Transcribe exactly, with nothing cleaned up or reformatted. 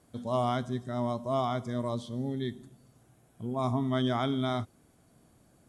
طاعتك وطاعة رسولك. اللهم اجعلنا